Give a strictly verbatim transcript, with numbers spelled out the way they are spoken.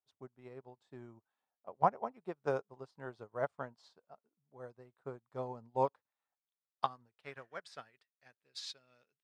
would be able to, uh, why, don't, why don't you give the, the listeners a reference uh, where they could go and look on the Cato website at this uh,